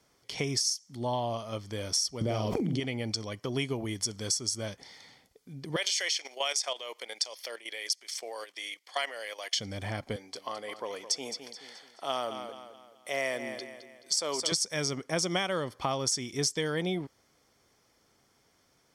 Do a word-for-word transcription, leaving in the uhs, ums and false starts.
case law of this without getting into like the legal weeds of this is that the registration was held open until thirty days before the primary election that happened on April eighteenth. Um, and so just as a, as a matter of policy, is there any